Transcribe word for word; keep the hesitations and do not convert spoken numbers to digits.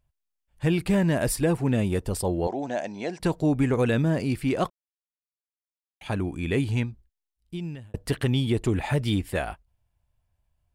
هل كان أسلافنا يتصورون أن يلتقوا بالعلماء في أقرب يرحلوا إليهم؟ إنها التقنية الحديثة.